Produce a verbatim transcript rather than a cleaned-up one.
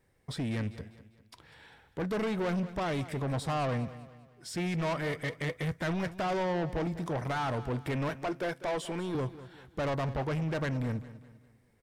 Lo siguiente. Puerto Rico es un país que, como saben, sí, no, eh, eh, está en un estado político raro, porque no es parte de Estados Unidos, pero tampoco es independiente.